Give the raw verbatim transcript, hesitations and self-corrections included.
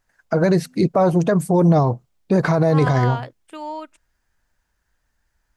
अगर इसके पास उस टाइम फोन ना हो तो ये खाना ही नहीं खाएगा। हाँ ट्रू।